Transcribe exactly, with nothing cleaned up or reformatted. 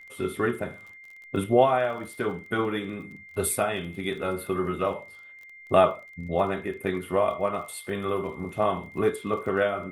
versus rethink. Is why are we still building the same to get those sort of results? Like, why not get things right? Why not spend a little bit more time? Let's look around